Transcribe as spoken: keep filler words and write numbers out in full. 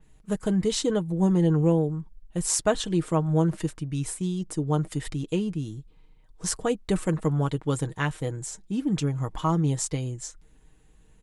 The condition of women in Rome, especially from one fifty B C to one fifty A D, was quite different from what it was in Athens, even during her palmiest days.